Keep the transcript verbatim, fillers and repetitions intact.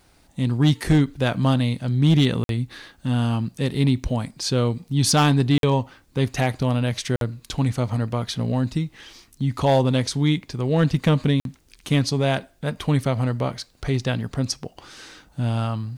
and recoup that money immediately um, at any point. So you sign the deal, they've tacked on an extra twenty-five hundred bucks in a warranty. You call the next week to the warranty company, cancel that. That twenty-five hundred bucks pays down your principal. Um,